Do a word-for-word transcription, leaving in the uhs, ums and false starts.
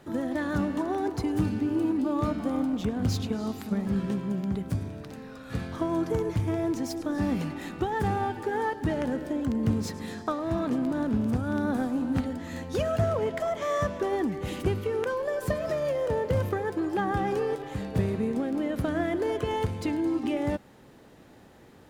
That I want to be more than just your friend. Holding hands is fine, but I've got better things on my mind. You know it could happen if you'd only see me in a different light. Baby, when we finally get together.